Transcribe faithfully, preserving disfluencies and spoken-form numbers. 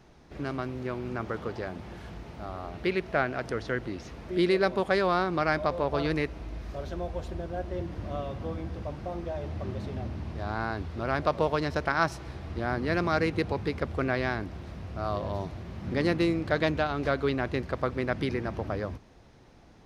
Naman yung number ko dyan. Uh, Philip Tan at your service. Pili lang po kayo ha. Marami pa po ako unit. Para sa mga customer natin, uh, going to Pampanga and Pangasinan. Yan. Marami pa po ako yan sa taas. Yan. Yan ang mga ready po. Pick up ko na yan. Uh, oo. Ganyan din kaganda ang gagawin natin kapag may napili na po kayo.